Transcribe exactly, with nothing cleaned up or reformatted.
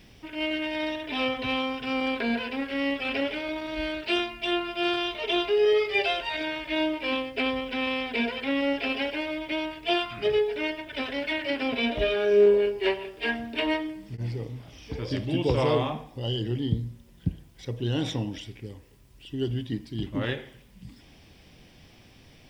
C'est beau, ça. ça hein? Ouais, joli. Ça s'appelait Un songe, cette là. Je me souviens du titre. Oui.